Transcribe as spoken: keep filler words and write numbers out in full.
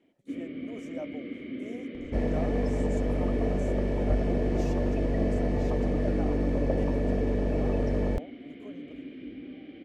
qui est nauséabond. Et il y a sous ce format, les changements, les changements de la, les colibris.